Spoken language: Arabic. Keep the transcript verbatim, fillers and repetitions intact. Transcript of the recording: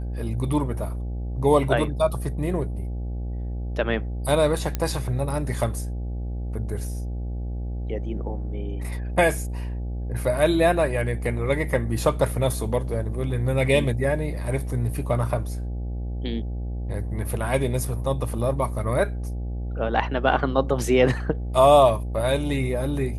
الجذور بتاعته. جوه الجذور ايوه بتاعته في اتنين واتنين. تمام. انا يا باشا اكتشف ان انا عندي خمسه في الضرس. يا دين امي. بس فقال لي انا يعني، كان الراجل كان بيشكر في نفسه برضه يعني، بيقول لي ان انا مم. جامد يعني، عرفت ان في قناه خمسه. مم. يعني إن في العادي الناس بتنظف الاربع قنوات. لا احنا بقى هننضف زيادة. اه فقال لي قال لي